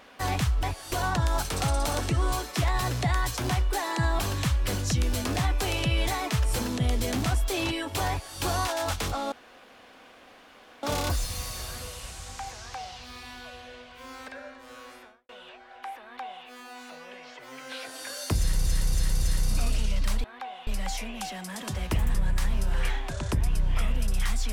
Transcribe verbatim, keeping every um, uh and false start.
趣味じゃまるで